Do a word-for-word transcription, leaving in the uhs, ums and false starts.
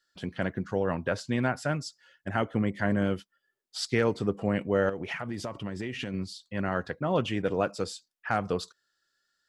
and kind of control our own destiny in that sense? And how can we kind of scale to the point where we have these optimizations in our technology that lets us have those